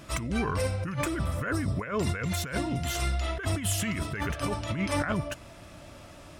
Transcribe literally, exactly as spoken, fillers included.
Sure, you do it very well themselves. Let me see if they could help me out.